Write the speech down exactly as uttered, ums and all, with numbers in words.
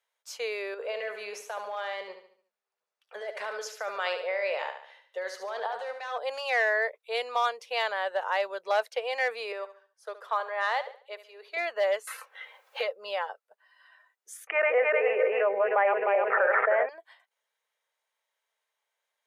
to interview someone that comes from my area. There's one other mountaineer in Montana that I would love to interview. So Conrad, if you hear this, hit me up. Skip is a, a person.